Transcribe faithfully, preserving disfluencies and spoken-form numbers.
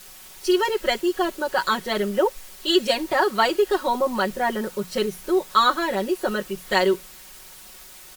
చివరి ప్రతీకాత్మక ఆచారంలో, ఈ జంట వైదిక హోమం మంత్రాలను ఉచ్చరిస్తూ ఆహారాన్ని సమర్పిస్తారు.